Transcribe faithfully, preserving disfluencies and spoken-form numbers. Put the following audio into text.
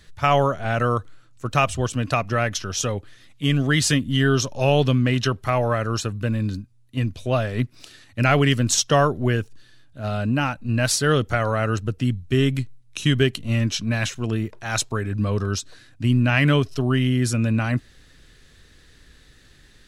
power adder for Top Sportsman, Top Dragster. So in recent years, all the major power adders have been in in play. And I would even start with uh, not necessarily power adders, but the big cubic inch naturally aspirated motors, the nine oh threes and the nine